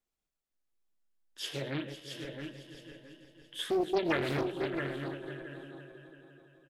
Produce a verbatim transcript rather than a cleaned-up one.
钱出现了人吗？